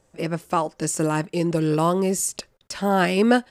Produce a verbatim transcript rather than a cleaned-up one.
ever felt this alive in the longest time.